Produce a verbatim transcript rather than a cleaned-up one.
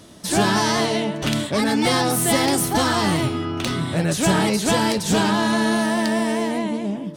Try, and I'm never satisfied. And I try, try, try.